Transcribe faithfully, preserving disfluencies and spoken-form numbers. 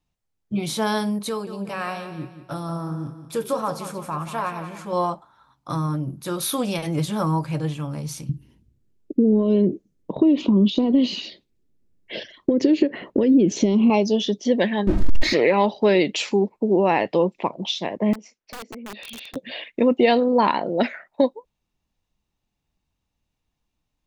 女生就应该嗯，就做好基础防晒，还是说嗯，就素颜也是很 OK 的这种类型？我会防晒，但是我就是我以前还就是基本上只要会出户外都防晒，但是最近就是有点懒了。